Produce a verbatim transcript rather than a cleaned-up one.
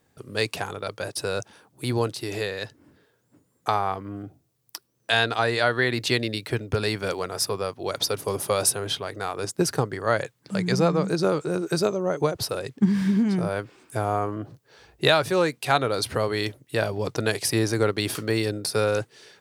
make Canada better. We want you here. Um, and I, I really genuinely couldn't believe it when I saw the website for the first time. I was like, no, this this can't be right. Like, mm-hmm. is that the, is that is that the right website? so, um, yeah, I feel like Canada is probably yeah what the next years are going to be for me. And uh,